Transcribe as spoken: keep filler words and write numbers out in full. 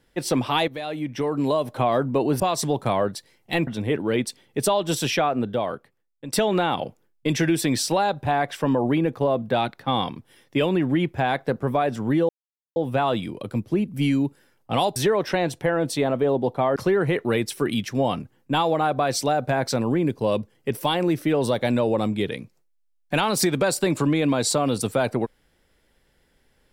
Get some high-value Jordan Love card, but with possible cards and hit rates, it's all just a shot in the dark. Until now, introducing Slab Packs from arena club dot com, the only repack that provides real value, a complete view on all, zero transparency on available cards, clear hit rates for each one. Now when I buy Slab Packs on Arena Club, it finally feels like I know what I'm getting. And honestly, the best thing for me and my son is the fact that we're